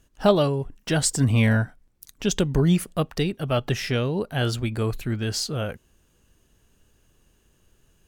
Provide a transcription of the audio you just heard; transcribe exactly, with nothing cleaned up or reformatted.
Hello, Justin here. Just a brief update about the show as we go through this uh,